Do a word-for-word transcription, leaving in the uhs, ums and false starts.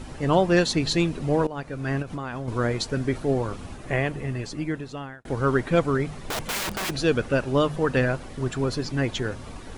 In all this he seemed more like a man of my own race than before, and in his eager desire for her recovery, exhibit that love for death which was his nature.